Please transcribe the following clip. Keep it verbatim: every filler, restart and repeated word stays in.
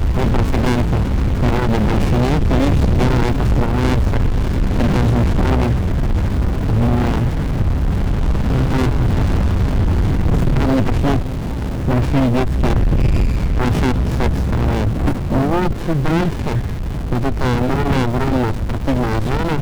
По прецеденту породы больше нет, лишь первое поставляется и даже в поле не пошли большие детские площадки с этой стороны. Ну вот чуть дальше вот эта огромная огромная спортивная зона.